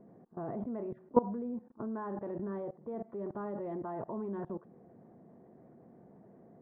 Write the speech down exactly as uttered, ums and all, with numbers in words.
Esimerkiksi Kobli on määritellyt näin, että tiettyjen taitojen tai ominaisuuksien